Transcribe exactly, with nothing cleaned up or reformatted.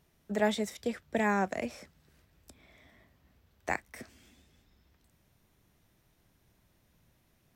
dražit v těch právech. Tak.